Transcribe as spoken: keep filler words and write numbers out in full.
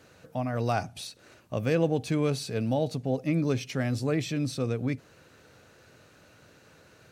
on our laps, available to us in multiple English translations so that we